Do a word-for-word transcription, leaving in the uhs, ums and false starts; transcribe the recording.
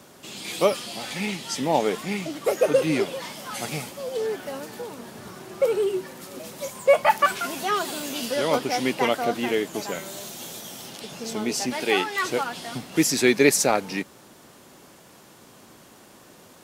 Oh, si muove. Oddio. Ma che? Vediamo se un libro. Vediamo quanto ci mettono a capire che cos'è. Sono messi in tre. Cioè, questi sono i tre saggi.